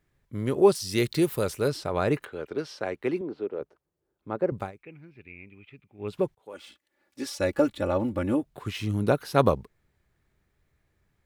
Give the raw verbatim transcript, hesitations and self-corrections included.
مےٚ اوس زیٹھِ فصلس سوارِ خٲطرٕ سایکلنگ ضرورت مگر بایكن ہنز رینج وچھِتھ گوس بہٕ خوش ز سایکل چلاون بنیوو خوشی ہُند اکھ سبب۔